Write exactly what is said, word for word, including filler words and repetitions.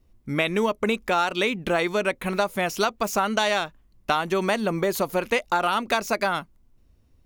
ਮੈਨੂੰ ਆਪਣੀ ਕਾਰ ਲਈ ਡਰਾਈਵਰ ਰੱਖਣ ਦਾ ਫੈਸਲਾ ਪਸੰਦ ਆਇਆ ਤਾਂ ਜੋ ਮੈਂ ਲੰਬੇ ਸਫ਼ਰ 'ਤੇ ਆਰਾਮ ਕਰ ਸਕਾਂ।